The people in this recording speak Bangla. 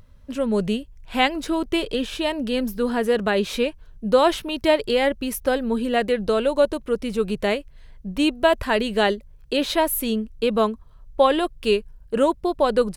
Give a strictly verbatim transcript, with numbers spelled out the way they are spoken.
নরেন্দ্র মোদী হ্যাংঝৌতে এশিয়ান গেমস দুহাজার বাইশে দশ মিটার এয়ার পিস্তল মহিলাদের দলগত প্রতিযোগিতায় দিব্যা থাড়িগাল, এশা সিং এবং পলককে রৌপ্য পদক